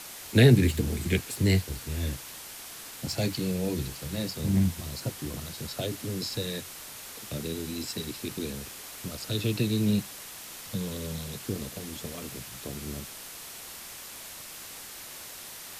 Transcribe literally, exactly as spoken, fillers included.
悩んでる人もいるんですね。そうですね。最近多いですよね。その、うんまあ、さっきの話の細菌性とかアレルギー性皮膚炎、まあ、最終的にあの皮膚のコンディションが悪くなると思います。